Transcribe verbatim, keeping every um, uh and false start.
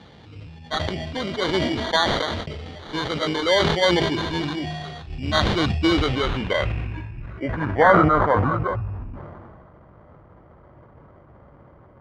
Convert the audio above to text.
faço tudo que a gente faça seja da melhor forma possível, na certeza de ajudar. O que vale nessa vida